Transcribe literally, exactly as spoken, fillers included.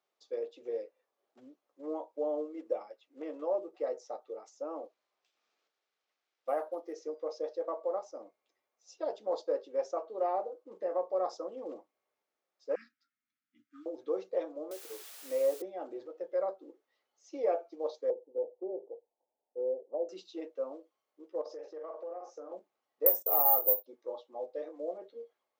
atmosfera tiver uma, uma umidade menor do que a de saturação, vai acontecer um processo de evaporação. Se a atmosfera estiver saturada, não tem evaporação nenhuma, certo? Então, os dois termômetros medem a mesma temperatura. Se a atmosfera estiver seca, é, vai existir, então, um processo de evaporação dessa água aqui próximo ao termômetro,